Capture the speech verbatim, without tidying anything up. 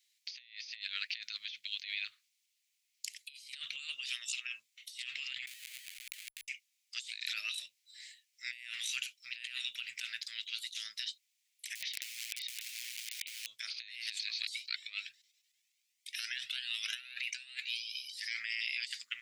Sí, sí, la verdad es que también soy un poco tímido. Y si no puedo, pues a lo mejor me, si no puedo ni o si sí. trabajo, me, a lo mejor miraré algo por internet, como tú has dicho antes. O cada sí, vez sí, o algo sí, así. Tal cual. Al menos para ahorrar y tal, y sacarme, yo sé, comprarme